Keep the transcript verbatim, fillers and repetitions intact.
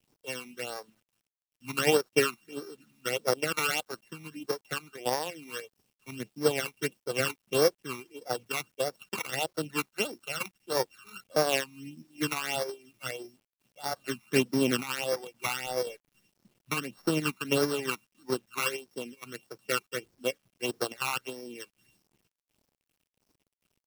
And, um, you know, if there's uh, another opportunity that comes along where, when you feel like it's the right fit, or I guess that's what happens with this, right? So, um, you know, I, I obviously being an Iowa guy, I'm extremely familiar with, with Drake and, and the success that, that they've been having. And